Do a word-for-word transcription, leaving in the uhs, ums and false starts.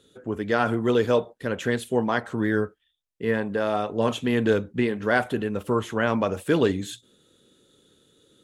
with a guy who really helped kind of transform my career and uh, launched me into being drafted in the first round by the Phillies.